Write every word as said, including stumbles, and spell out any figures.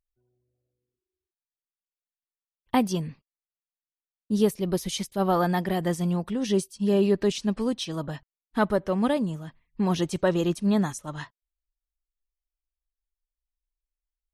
Один. Если бы существовала награда за неуклюжесть, я ее точно получила бы, а потом уронила. Можете поверить мне на слово.